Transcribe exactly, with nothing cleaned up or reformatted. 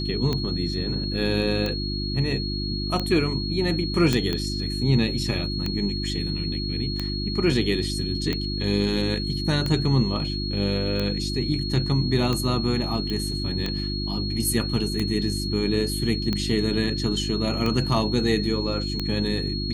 ki unutma diyeceğini. Ee, hani atıyorum yine bir proje geliştireceksin. Yine iş hayatından günlük bir şeyden örnek vereyim. Bir proje geliştirilecek. Ee, iki tane takımın var. Ee, işte ilk takım biraz daha böyle agresif, hani abi biz yaparız ederiz, böyle sürekli bir şeylere çalışıyorlar. Arada kavga da ediyorlar çünkü hani